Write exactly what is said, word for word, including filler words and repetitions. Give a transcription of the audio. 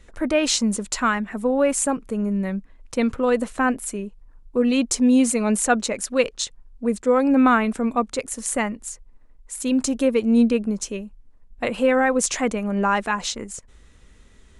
Predations of time have always something in them to employ the fancy, or lead to musing on subjects which, withdrawing the mind from objects of sense, seem to give it new dignity. But here I was treading on live ashes.